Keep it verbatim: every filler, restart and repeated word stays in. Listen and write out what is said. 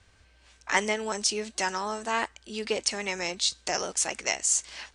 And then once you've done all of that, you get to an image that looks like this.